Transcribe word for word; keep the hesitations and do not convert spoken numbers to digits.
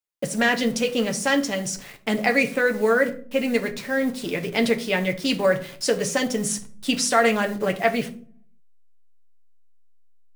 It's imagine taking a sentence and every third word hitting the return key or the enter key on your keyboard. So the sentence keeps starting on like every